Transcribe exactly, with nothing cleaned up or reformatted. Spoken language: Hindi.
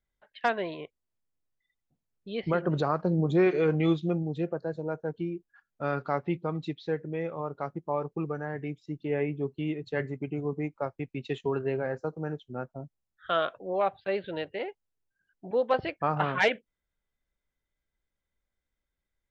अच्छा नहीं है, ये बट सीन है। जहां तक मुझे न्यूज में मुझे पता चला था कि अ, काफी कम चिपसेट में और काफी पावरफुल बना है डीप सी के आई, जो कि चैट जीपीटी को भी काफी पीछे छोड़ देगा, ऐसा तो मैंने सुना था। हाँ, वो आप सही सुने थे। वो बस एक हाँ हाँ। हाइप